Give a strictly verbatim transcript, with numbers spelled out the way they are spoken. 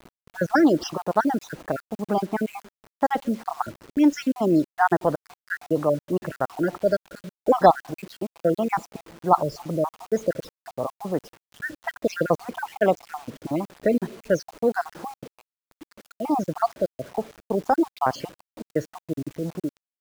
W wezwaniu przygotowanym przez K uwzględniony jest szereg informacji, między innymi dane podatnika i jego mikrorachunek podatkowy, ulga na dzieci, zwolnienia z P I T dla osób do dwudziestego szóstego roku życia. Te, którzy rozliczą się elektronicznie, w tym przez usługę otrzymują zwrot podatków w skróconym czasie dwudziestu pięciu dni.